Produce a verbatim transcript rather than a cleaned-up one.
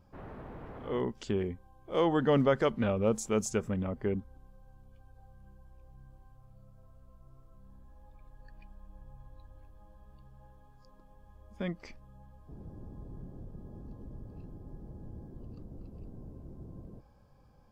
Okay. Oh, we're going back up now. That's that's definitely not good. I think...